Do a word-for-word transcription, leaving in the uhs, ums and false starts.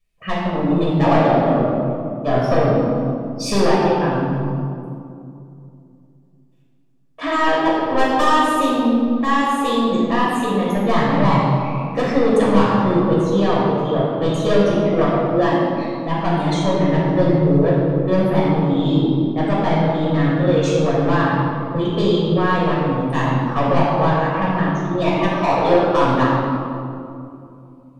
ถ้าคุณรู้จริงแต่ว่าเดี๋ยวเดี๋ยวส่งชื่อไว้ให้ฟังถ้าว่าต้าซินต้าซิงหรือต้าซินอะไรสักอย่างนั่นแหละก็คือจังหวะคือไปเที่ยวไปเที่ยวไปเที่ยวทริปทัวร์กับเพื่อนแล้วคราวนี้ช่วงนั้นนะเพื่อนเฮิร์ตเรื่องแฟนพอดีแล้วก็ไปพอดีนางก็เลยชวนว่าเฮ้ยไปไหว้วัดนี้กันเขาบอกว่าถ้ามาที่เนี่ยถ้าขอเรื่องความรัก